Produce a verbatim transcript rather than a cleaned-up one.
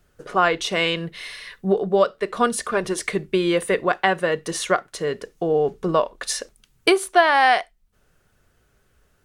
supply chain, w- what the consequences could be if it were ever disrupted or blocked. Is there